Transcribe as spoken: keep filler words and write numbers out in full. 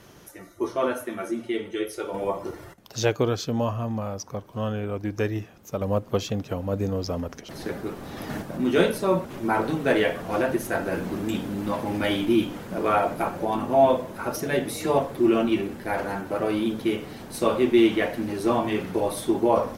خوشحال هستیم از اینکه اینجای صدا ما وقت. تشکر از شما هم از کارکنان رادیو دری. سلامت باشین که آمدین و زحمت کشید. تشکر. مجاهد صاحب، مردم در یک حالت سردرگمی، ناامیدی و افغان‌ها حوصله بسیار طولانی رو کردن برای اینکه صاحب یک نظام باثبات